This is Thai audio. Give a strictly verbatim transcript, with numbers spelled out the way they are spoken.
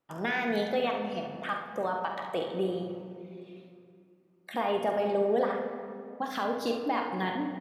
หน้านี้ก็ยังเห็นพับตัวปกติดีใครจะไปรู้ล่ะว่าเขาคิดแบบนั้น